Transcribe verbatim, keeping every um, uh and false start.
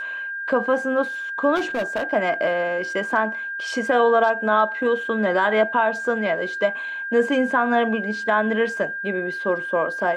kafasında s- konuşmasak hani e, işte sen kişisel olarak ne yapıyorsun, neler yaparsın ya da işte nasıl insanları bilinçlendirirsin gibi bir soru sorsaydık.